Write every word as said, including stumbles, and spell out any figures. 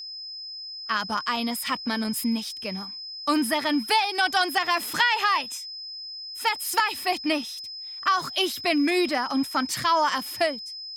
Aber eines hat man uns nicht genommen. Unseren Willen und unsere Freiheit! Verzweifelt nicht! Auch ich bin müde und von Trauer erfüllt.